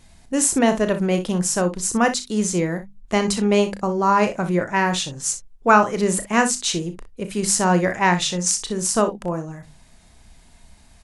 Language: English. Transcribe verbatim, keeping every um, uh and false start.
This method of making soap is much easier than to make a lye of your ashes, while it is as cheap if you sell your ashes to the soap boiler.